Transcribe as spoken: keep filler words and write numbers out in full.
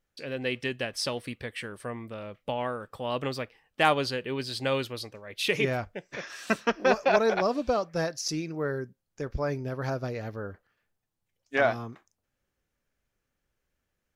and then they did that selfie picture from the bar or club, and I was like, that was it. It was his nose wasn't the right shape. Yeah. what, what I love about that scene where they're playing Never Have I Ever. Yeah. Um,